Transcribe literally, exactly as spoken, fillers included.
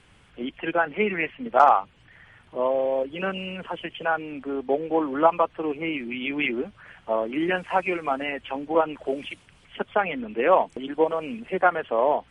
이틀간 회의를 했습니다. 어, 이는 사실 지난 그 몽골 울란바토르 회의 이후에 어, 일 년 사 개월 만에 정부 간 공식 협상했는데요. 일본은 회담에서